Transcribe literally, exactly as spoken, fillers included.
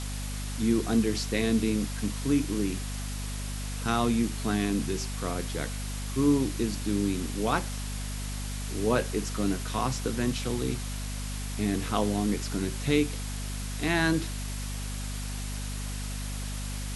you understanding completely how you plan this project, who is doing what, what it's going to cost eventually, and how long it's going to take, and